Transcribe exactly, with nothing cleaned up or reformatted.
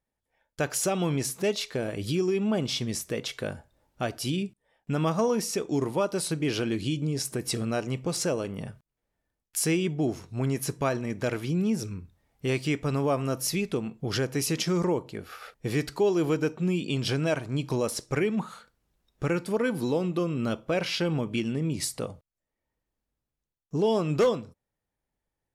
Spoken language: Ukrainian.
Так само містечка їли й менші містечка, а ті намагалися урвати собі жалюгідні стаціонарні поселення. Це і був муніципальний дарвінізм, який панував над світом уже тисячу років, відколи видатний інженер Ніколас Примх перетворив Лондон на перше мобільне місто. «Лондон!»